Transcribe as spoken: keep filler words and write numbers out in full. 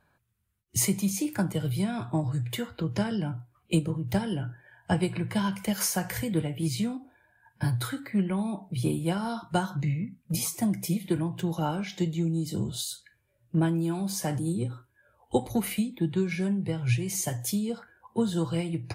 C'est ici qu'intervient en rupture totale et brutale avec le caractère sacré de la vision un truculent vieillard barbu distinctif de l'entourage de Dionysos, maniant sa lyre au profit de deux jeunes bergers satyres aux oreilles